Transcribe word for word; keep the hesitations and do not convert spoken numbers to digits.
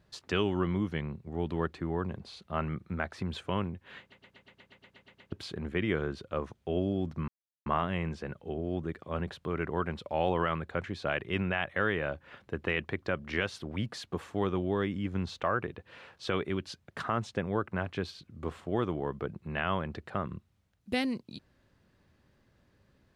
still removing World War Two ordnance. On Maxime's phone, clips and videos of old mines and old unexploded ordnance all around the countryside in that area that they had picked up just weeks before the war even started. So it was constant work, not just before the war, but now and to come. Ben,